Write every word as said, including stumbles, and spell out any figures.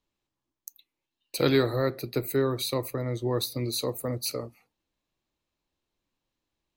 Tell your heart that the fear of suffering is worse than the suffering itself.